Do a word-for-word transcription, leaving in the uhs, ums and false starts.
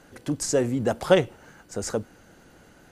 Toute sa vie d'après, ça serait